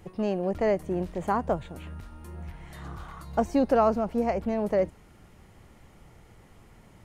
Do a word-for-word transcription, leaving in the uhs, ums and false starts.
اثنين وثلاثين تسعة عشر. أسيوط العظمى فيها اثنين وثلاثين